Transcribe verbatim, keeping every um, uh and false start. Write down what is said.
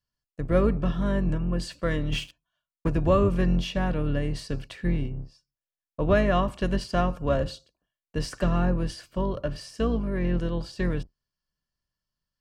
The road behind them was fringed with the woven shadow lace of trees. Away off to the southwest, the sky was full of silvery little cirrus.